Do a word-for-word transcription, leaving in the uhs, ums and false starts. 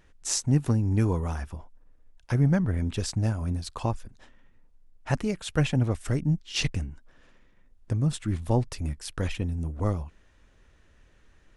sniveling new arrival. I remember him just now in his coffin. Had the expression of a frightened chicken, the most revolting expression in the world.